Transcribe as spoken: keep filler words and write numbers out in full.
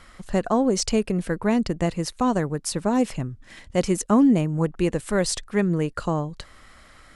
had always taken for granted that his father would survive him, that his own name would be the first grimly called.